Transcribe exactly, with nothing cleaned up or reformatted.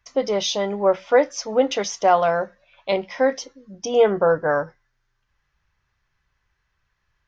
Expedition were Fritz Wintersteller and Kurt Diemberger.